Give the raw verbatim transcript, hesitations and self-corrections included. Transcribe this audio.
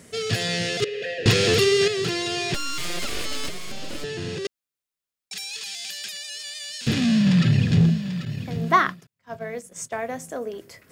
And that covers the Stardust Elite.